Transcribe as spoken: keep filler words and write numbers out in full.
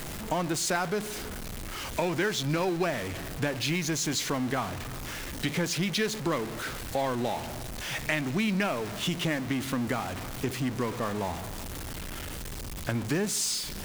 on the Sabbath, oh, there's no way that Jesus is from God, because he just broke our law. And we know he can't be from God if he broke our law. And this